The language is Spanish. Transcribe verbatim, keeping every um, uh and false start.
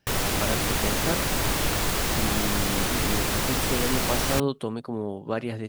pararte a pensar. Y, y respecto al año pasado tomé como varias